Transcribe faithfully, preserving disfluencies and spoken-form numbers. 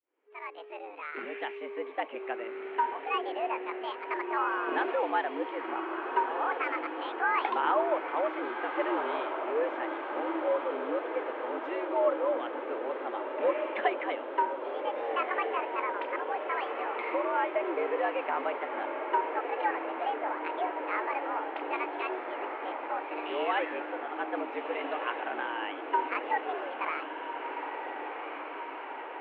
無茶しすぎた結果です。屋内でルーラー使って頭ショーン。なんでお前ら無知ですか。王様がせこい。魔王を倒しに行かせるのに勇者に混合と布付けとごじゅうゴールドを渡す王様。お使いかよ。一時的に仲間になるキャラの頼もしさは以上。この間にレベル上げ頑張りたくなる。特上の熟練度は竹内頑張るも無駄な時間に気づき結構するね。弱い敵と戦っても熟練度上がらない。竹を手に入れたら